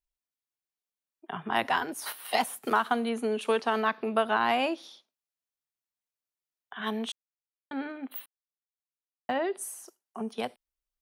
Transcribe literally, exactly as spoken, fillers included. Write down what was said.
Nochmal ganz fest machen, diesen Schulter-Nackenbereich. Anspannen, Hals und jetzt